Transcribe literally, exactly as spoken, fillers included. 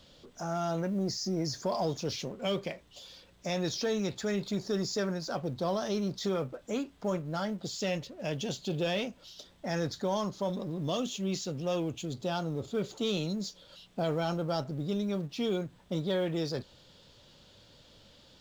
Uh, let me see. It's for ultra short. Okay. And it's trading at twenty-two thirty-seven. It's up one dollar eighty-two, up eight point nine percent uh, just today. And it's gone from the most recent low, which was down in the fifteens, around about the beginning of June. And here it is at